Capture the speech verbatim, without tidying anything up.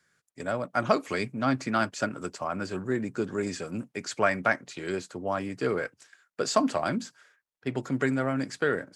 You know, and hopefully ninety-nine percent of the time, there's a really good reason explained back to you as to why you do it. But sometimes people can bring their own experience.